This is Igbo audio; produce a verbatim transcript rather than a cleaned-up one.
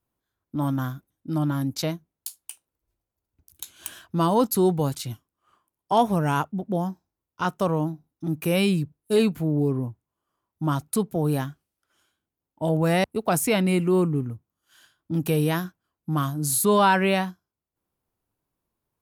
nọ na nọ na nche. Ma otu ụbọchị ọ hụrụ akpụkpọ atụrụ nke eyipụworo ma tụpụ ya. O wee ịkwasị ya n'elu olulu nke ya ma zogharịa